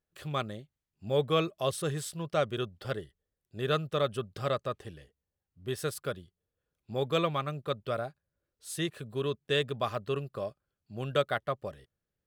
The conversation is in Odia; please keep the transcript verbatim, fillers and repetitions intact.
ଶିଖ୍‌ମାନେ ମୋଗଲ ଅସହିଷ୍ଣୁତା ବିରୁଦ୍ଧରେ ନିରନ୍ତର ଯୁଦ୍ଧରତ ଥିଲେ, ବିଶେଷ କରି ମୋଗଲମାନଙ୍କ ଦ୍ୱାରା ଶିଖ୍ ଗୁରୁ ତେଗ୍ ବାହାଦୁର୍‌ଙ୍କ ମୁଣ୍ଡକାଟ ପରେ ।